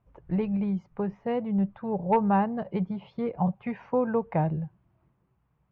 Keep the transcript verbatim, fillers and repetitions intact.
L'église possède une tour romane édifiée en tuffeau local.